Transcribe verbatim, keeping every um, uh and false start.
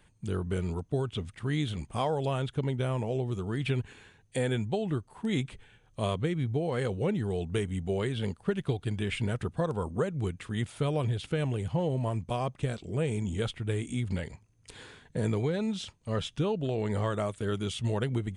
There have been reports of trees and power lines coming down all over the region. And in Boulder Creek, a baby boy, a one-year-old baby boy, is in critical condition after part of a redwood tree fell on his family home on Bobcat Lane yesterday evening. And the winds are still blowing hard out there this morning. We